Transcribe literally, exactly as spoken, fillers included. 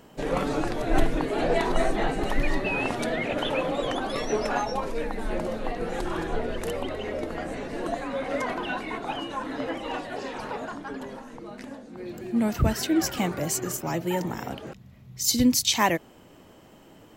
Northwestern's campus is lively and loud. Students chatter